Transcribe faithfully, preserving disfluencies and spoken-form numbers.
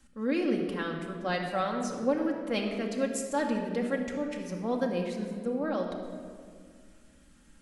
Really, Count, replied Franz, one would think that you had studied the different tortures of all the nations of the world.